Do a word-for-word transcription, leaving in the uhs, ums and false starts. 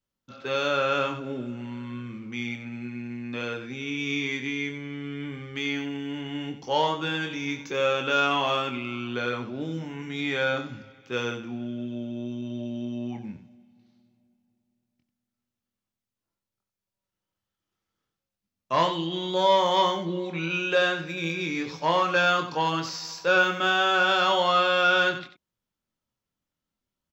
آتاهم من نذير من قبلك لعلهم يهتدون الله الذي خلق السماوات